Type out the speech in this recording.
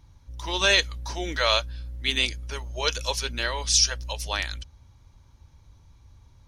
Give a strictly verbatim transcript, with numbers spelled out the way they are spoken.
Kule Kunga meaning the wood of the narrow strip of land.